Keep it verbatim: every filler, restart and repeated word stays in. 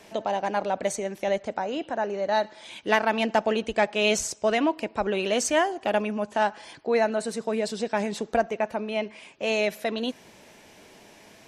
para ganar la presidencia de este país, para liderar la herramienta política que es Podemos, que es Pablo Iglesias, que ahora mismo está cuidando a sus hijos y a sus hijas en sus prácticas también eh, feministas.